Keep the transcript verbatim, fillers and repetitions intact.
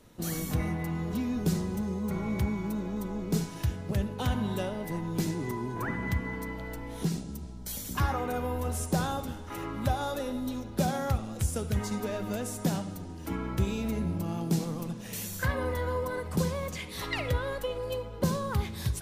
When you, when I'm loving you, I don't ever want to stop loving you, girl. So don't you ever stop being in my world. I don't ever